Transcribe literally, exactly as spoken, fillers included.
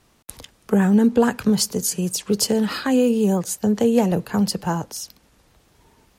Brown and black mustard seeds return higher yields than their yellow counterparts.